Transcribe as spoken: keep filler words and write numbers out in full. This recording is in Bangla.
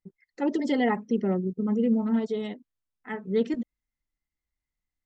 তবে তুমি চাইলে রাখতেই পারো, তোমার যদি মনে হয় যে আর রেখে